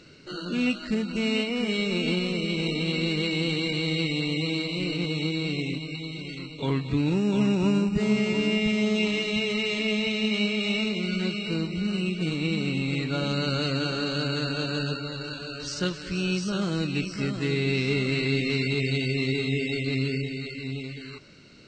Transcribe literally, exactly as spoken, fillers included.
लिख दे और डूबे न कभी मेरा सफीना लिख दे।